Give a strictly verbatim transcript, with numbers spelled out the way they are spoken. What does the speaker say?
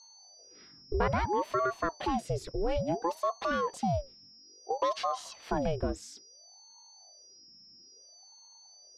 But I will follow for places where you will see plenty. Beaches for Lagos.